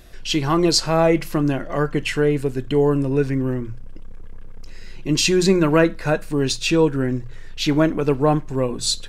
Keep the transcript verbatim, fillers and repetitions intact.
She hung his hide from the architrave of the door in the living room. In choosing the right cut for his children, she went with a rump roast,